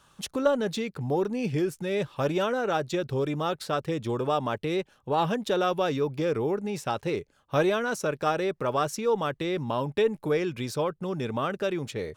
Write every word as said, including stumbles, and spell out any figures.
પંચકુલા નજીક મોરની હિલ્સને હરિયાણા રાજ્ય ધોરીમાર્ગ સાથે જોડવા માટે વાહન ચલાવવા યોગ્ય રોડની સાથે હરિયાણા સરકારે પ્રવાસીઓ માટે માઉન્ટેન ક્વેઈલ રિસોર્ટનું નિર્માણ કર્યું છે.